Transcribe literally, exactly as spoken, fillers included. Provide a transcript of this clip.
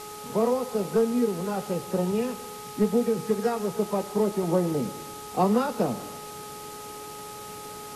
бороться за мир в нашей стране и будем всегда выступать против войны. А НАТО